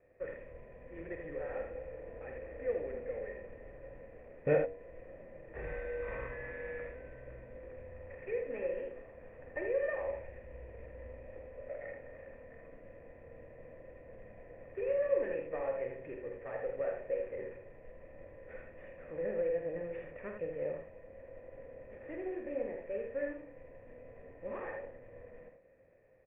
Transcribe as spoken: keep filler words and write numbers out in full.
Even if you have, I still wouldn't go in. Huh? Excuse me, are you lost? Do you know many barge into people's private workspaces? She clearly doesn't know who she's talking to. Shouldn't you be in a safe room? Why?